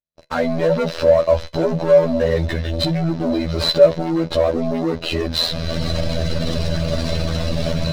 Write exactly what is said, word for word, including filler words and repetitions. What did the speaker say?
I never thought a full-grown man could continue to believe the stuff we were taught when we were kids.